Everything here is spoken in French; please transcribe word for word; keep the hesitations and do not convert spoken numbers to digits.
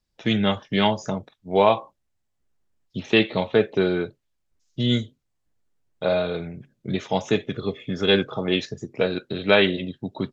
peu une influence, un pouvoir qui fait qu'en fait, euh, si euh, les Français peut-être refuseraient de travailler jusqu'à cet âge-là et du coup